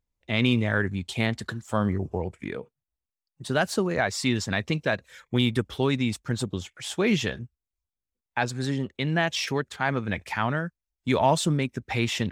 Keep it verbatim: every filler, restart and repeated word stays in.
any narrative you can to confirm your worldview. And so that's the way I see this. And I think that when you deploy these principles of persuasion as a physician in that short time of an encounter, you also make the patient